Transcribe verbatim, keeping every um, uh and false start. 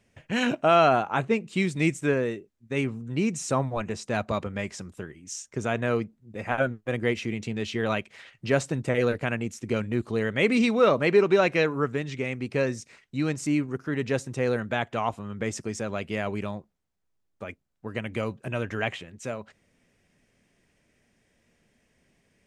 uh, I think Q's needs to, they need someone to step up and make some threes. Cause I know they haven't been a great shooting team this year. Like Justin Taylor kind of needs to go nuclear. Maybe he will, maybe it'll be like a revenge game because U N C recruited Justin Taylor and backed off him and basically said like, yeah, we don't like, we're going to go another direction. So